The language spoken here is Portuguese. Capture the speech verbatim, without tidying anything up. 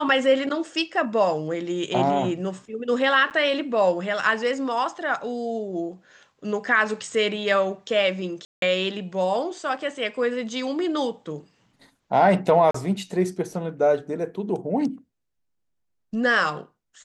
mas ele não fica bom. Ele, ele Ah, no filme não relata ele bom. Rela- Às vezes mostra o, no caso que seria o Kevin, que é ele bom, só que assim, é coisa de um minuto. ah, então as vinte e três personalidades dele é tudo ruim? Não.